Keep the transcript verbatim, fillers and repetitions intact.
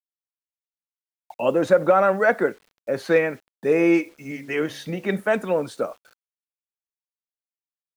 Others have gone on record as saying they they were sneaking fentanyl and stuff.